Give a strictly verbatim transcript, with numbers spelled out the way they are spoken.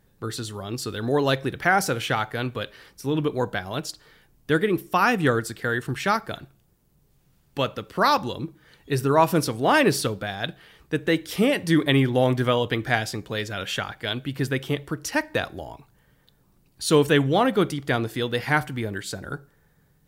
versus run, so they're more likely to pass out of shotgun, but it's a little bit more balanced. They're getting five yards a carry from shotgun. But the problem is their offensive line is so bad that they can't do any long developing passing plays out of shotgun because they can't protect that long. So if they want to go deep down the field, they have to be under center.